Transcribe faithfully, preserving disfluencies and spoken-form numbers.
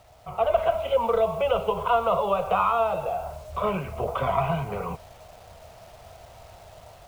انا ما خافش غير من ربنا سبحانه وتعالى. قلبك عامر